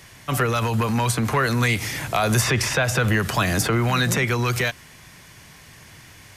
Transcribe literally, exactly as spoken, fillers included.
comfort level, but most importantly, uh, the success of your plan. So we want to take a look at